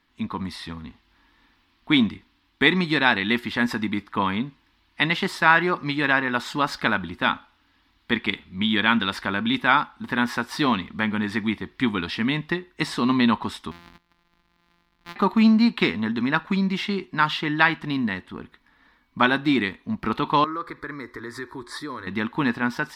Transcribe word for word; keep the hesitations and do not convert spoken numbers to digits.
in commissioni. Quindi, per migliorare l'efficienza di Bitcoin è necessario migliorare la sua scalabilità, perché migliorando la scalabilità le transazioni vengono eseguite più velocemente e sono meno costose. Ecco quindi che nel duemilaquindici nasce il Lightning Network, vale a dire un protocollo che permette l'esecuzione di alcune transazioni